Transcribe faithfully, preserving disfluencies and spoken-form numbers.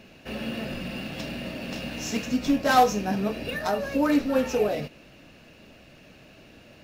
sixty-two thousand. I'm, I'm forty points away.